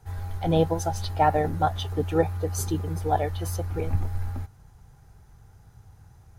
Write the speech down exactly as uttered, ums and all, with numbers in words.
enables us to gather much of the drift of Stephen's letter to Cyprian.